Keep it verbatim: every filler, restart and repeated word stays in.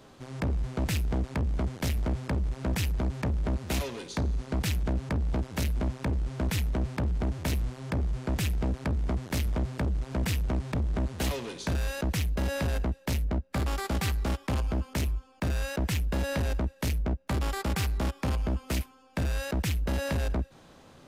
Elvis. Elvis.